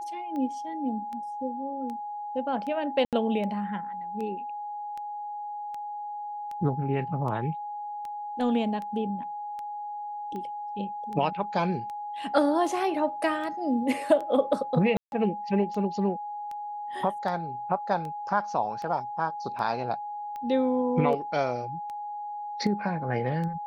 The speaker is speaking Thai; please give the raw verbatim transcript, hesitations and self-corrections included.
ใช่ Mission Impossible หรือเปล่าที่มันเป็นโรงเรียนทหารนะพี่ โรงเรียนทหารโรงเรียนนักบินอะเอ๊ะ อ๋อท็อปกัน เออ ใช่ท็อปกัน เฮ้ยสนุกสนุกสนุกสนุกท็อปกันท็อปกันภาคสองใช่ป่ะ ภาคสุดท้ายนี่แหละ ดู เมาเอ่อชื่อภาคอะไรนะ